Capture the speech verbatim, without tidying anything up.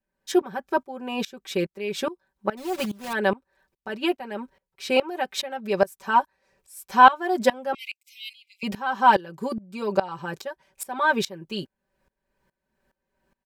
महत्त्वपूर्णेषु क्षेत्रेषु वन्यविज्ञानं, पर्यटनं, क्षेमरक्षणव्यवस्था, स्थावरजङ्गमरिक्थानि, विविधाः लघूद्योगाः च समाविशन्ति।